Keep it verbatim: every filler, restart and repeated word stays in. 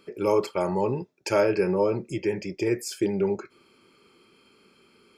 Laut Ramon Teil der neuen Identitätsfindung.